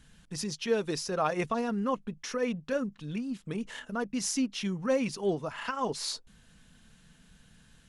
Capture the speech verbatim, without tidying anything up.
Missus Jervis, said I, if I am not betrayed, don't leave me, and I beseech you raise all the house.